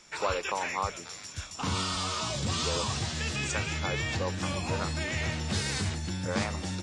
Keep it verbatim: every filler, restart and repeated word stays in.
That's why they call him Hodges. He desensitized himself from them. They're not people. They're animals.